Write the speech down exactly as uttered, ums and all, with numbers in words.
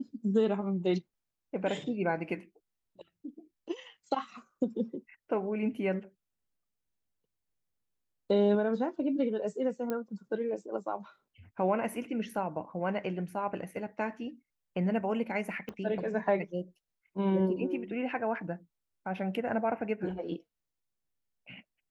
ازاي راح من بالي؟ يبقى ركزي بعد كده. صح. طب قولي انت يلا. آه، ما انا مش عارفه اجيب لك غير اسئله سهله وانت بتختاري لي اسئله صعبه. هو انا اسئلتي مش صعبه، هو انا اللي مصعب الاسئله بتاعتي ان انا بقول لك عايزه حاجتين اختاري او كذا ثلاث حاجه. حاجات، لكن انت امم بتقولي لي حاجه واحده، عشان كده انا بعرف دي اجيبها. حقيقة.